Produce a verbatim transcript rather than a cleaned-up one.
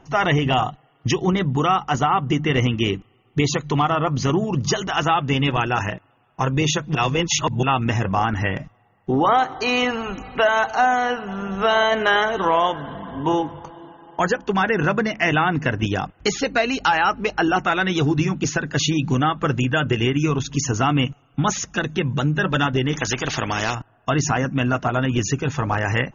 रहेगा जो उन्हें बुरा अजाब देते रहेंगे। बेशक तुम्हारा रब जरूर जल्द अजाब देने वाला है और बेशक लावेंश और बुला मेहरबान है। वइज़ तअज़्ज़न रब्बुक, और जब तुम्हारे रब ने ऐलान कर दिया। इससे पहली आयात में अल्लाह ताला ने यहूदियों की सरकशी, गुनाह पर दीदा दिलेरी और उसकी सजा में मस करके बंदर बना देने का जिक्र फरमाया, और इस आयत में अल्लाह ताला ने यह जिक्र फरमाया है